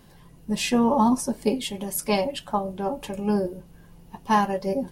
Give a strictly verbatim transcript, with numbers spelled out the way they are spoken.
The show also featured a sketch called Doctor Lou, a parody of